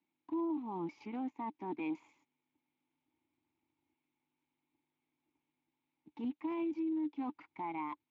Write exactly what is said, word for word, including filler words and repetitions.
広報城里です。議会事務局から